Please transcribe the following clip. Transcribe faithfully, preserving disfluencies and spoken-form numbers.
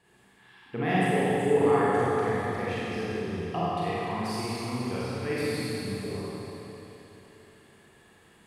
Demand for for-hire truck transportation exhibited an uptick on a seasonally adjusted basis in Q four.